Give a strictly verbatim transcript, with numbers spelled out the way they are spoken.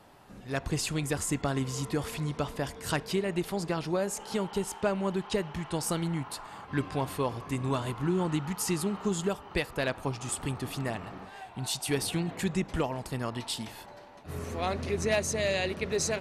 La pression exercée par les visiteurs finit par faire craquer la défense gargeoise qui encaisse pas moins de quatre buts en cinq minutes. Le point fort des Noirs et Bleus en début de saison cause leur perte à l'approche du sprint final. Une situation que déplore l'entraîneur des Chiefs. Il faut rendre crédit à l'équipe de